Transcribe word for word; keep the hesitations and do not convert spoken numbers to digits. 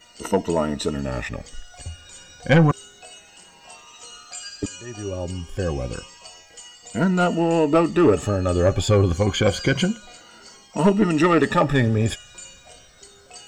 The Folk Alliance International. And with their debut album, Fairweather. And that will about do it for another episode of the Folk Chef's Kitchen. I hope you've enjoyed accompanying me